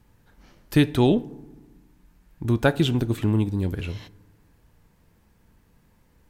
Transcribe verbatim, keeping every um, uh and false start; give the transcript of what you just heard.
tytuł był taki, żebym tego filmu nigdy nie obejrzał.